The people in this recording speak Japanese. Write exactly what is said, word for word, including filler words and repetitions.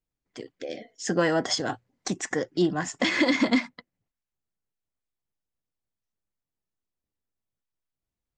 って言って、すごい私はきつく言います。